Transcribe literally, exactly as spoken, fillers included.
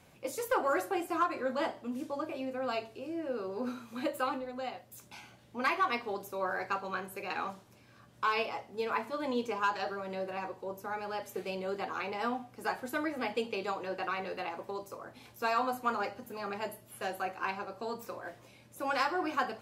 It's just the worst place to have at your lip. When people look at you, they're like, ew, what's on your lips? When I got my cold sore a couple months ago, I, you know, I feel the need to have everyone know that I have a cold sore on my lips so they know that I know. Because for some reason I think they don't know that I know that I have a cold sore. So I almost want to like put something on my head that says like I have a cold sore. So whenever we had the